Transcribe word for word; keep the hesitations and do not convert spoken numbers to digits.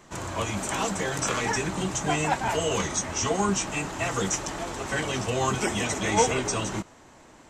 Well, the proud parents of identical twin boys, George and Everett, apparently born yesterday. Show tells me.